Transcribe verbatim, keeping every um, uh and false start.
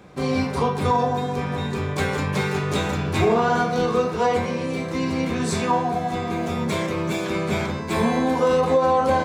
Point de regrets ni d'illusions pour avoir la